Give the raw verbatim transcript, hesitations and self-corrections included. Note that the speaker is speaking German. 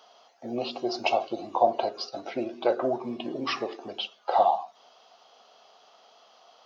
Im nichtwissenschaftlichen Kontext empfiehlt der Duden die Umschrift mit K.